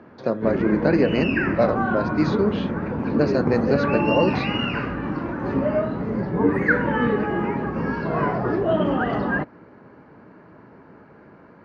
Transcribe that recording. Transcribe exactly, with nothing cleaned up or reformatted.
Consten majoritàriament per mestissos descendents d'espanyols